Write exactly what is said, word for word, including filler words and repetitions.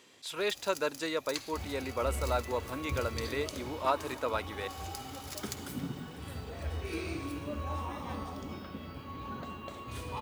ಶ್ರೇಷ್ಠ ದರ್ಜೆಯ ಪೈಪೋಟಿಯಲ್ಲಿ ಬಳಸಲಾಗುವ ಭಂಗಿಗಳ ಮೇಲೆ ಇವು ಆಧಾರಿತವಾಗಿವೆ.